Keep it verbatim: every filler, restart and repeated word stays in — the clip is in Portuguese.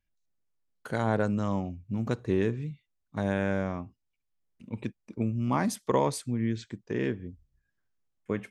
Cara, não, nunca teve. Eh, o que o mais próximo disso que teve foi